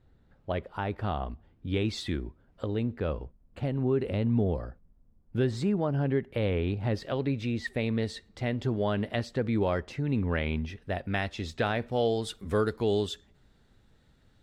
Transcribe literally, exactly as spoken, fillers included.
like I COM, Yaesu, Elinco, Kenwood, and more. The Z one hundred A has L D G's famous ten to one S W R tuning range that matches dipoles, verticals,